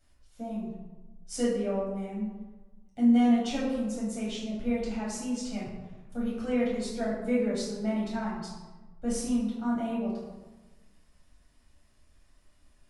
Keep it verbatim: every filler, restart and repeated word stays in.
thing," said the old man, and then a choking sensation appeared to have seized him, for he cleared his throat vigorously many times, but seemed unable.